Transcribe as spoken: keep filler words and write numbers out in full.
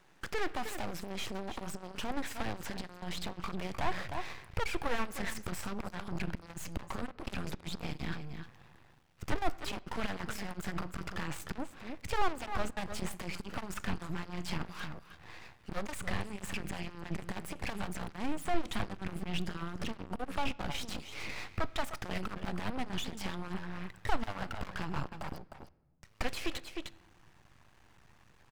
który powstał z myślą o zmęczonych swoją codziennością kobietach, poszukujących sposobu na odrobinę spokoju i rozluźnienia. W tym odcinku relaksującego podcastu chciałam zapoznać Cię z techniką skanowania ciała. Body scan jest rodzajem medytacji prowadzonej, zaliczanym również do treningu uważności, podczas którego badamy nasze ciała kawałek po kawałku. To ćwicz, ćwicz.